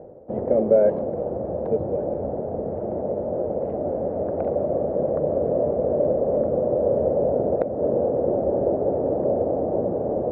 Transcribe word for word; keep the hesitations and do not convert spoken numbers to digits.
you come back this way.